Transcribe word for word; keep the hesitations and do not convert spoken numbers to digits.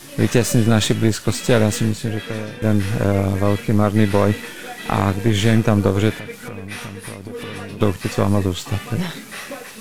vítězství z naší blízkosti, ale já si myslím, že to je jeden uh, velký marný boj. A když je jim tam dobře, tak um, tam pravděpodobně budou chtít s váma zůstat.